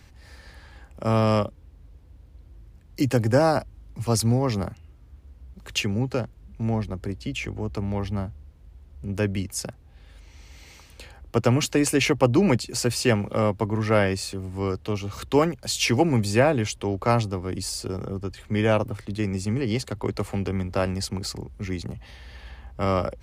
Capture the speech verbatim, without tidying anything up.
И тогда, возможно, к чему-то можно прийти, чего-то можно добиться. Потому что, если еще подумать, совсем погружаясь в тоже хтонь, с чего мы взяли, что у каждого из вот этих миллиардов людей на Земле есть какой-то фундаментальный смысл жизни.